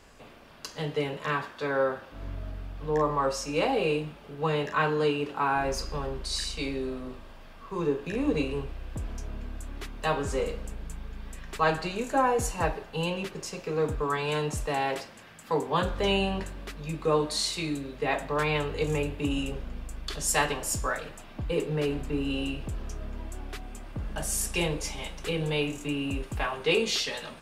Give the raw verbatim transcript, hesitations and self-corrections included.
And then after Laura Mercier, when I laid eyes onto Huda Beauty, that was it. Like, do you guys have any particular brands that, for one thing, you go to that brand, it may be a setting spray, it may be a skin tint, it may be foundation,